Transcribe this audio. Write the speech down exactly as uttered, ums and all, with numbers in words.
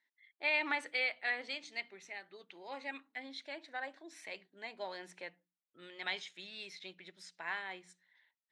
É, mas é, a gente, né, por ser adulto hoje, a a gente quer, a gente vai lá e consegue, não é igual antes que é, hum, é mais difícil, tinha que pedir pros pais.